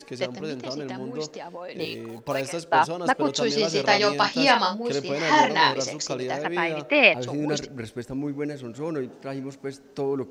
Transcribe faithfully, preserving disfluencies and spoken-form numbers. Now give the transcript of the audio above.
que se han Että miten presentado en el sitä mundo muistia voi eh, niinku para estas oikeastaan. personas, Mä pero también kutsuisin las sitä jopa herramientas hieman que le muistin pueden ayudar a mejorar su härnäämiseksi, calidad mitä de sä Päivi vida. teet Ha sido una suuhun. re- respuesta muy buena, Sonsono, y trajimos pues todo lo